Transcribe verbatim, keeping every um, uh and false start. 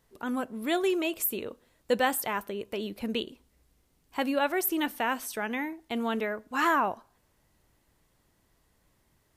on what really makes you the best athlete that you can be. Have you ever seen a fast runner and wonder, wow,